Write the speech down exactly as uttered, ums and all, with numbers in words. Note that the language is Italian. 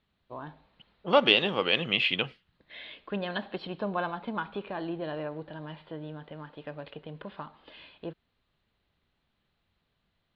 eh. Va bene, va bene, mi fido. Quindi è una specie di tombola matematica, l'Ide l'aveva avuta la maestra di matematica qualche tempo fa, e